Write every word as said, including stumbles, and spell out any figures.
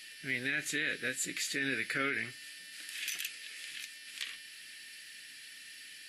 I mean, that's it. That's the extent of the coating.